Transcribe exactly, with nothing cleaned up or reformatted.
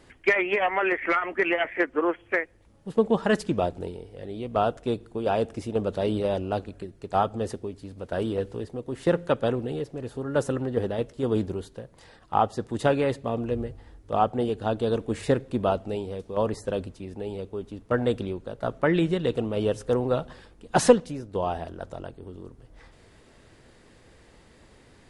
क्या ये अमल इस्लाम के लिहाज से दुरुस्त है? उसमें कोई हर्ज की बात नहीं है। यानी ये बात कि कोई आयत किसी ने बताई है, अल्लाह की किताब में से कोई चीज़ बताई है, तो इसमें कोई शिरक का पहलू नहीं है। इसमें रसूलुल्लाह सल्लल्लाहु अलैहि वसल्लम ने जो हिदायत की है वही दुरुस्त है। आपसे पूछा गया इस मामले में तो आपने ये कहा कि अगर कोई शिरक की बात नहीं है, कोई और इस तरह की चीज़ नहीं है, कोई चीज़ पढ़ने के लिए होगा तो आप पढ़ लीजिए, लेकिन मैं ये अर्ज़ करूँगा कि असल चीज़ दुआ है अल्लाह ताला के हुजूर में।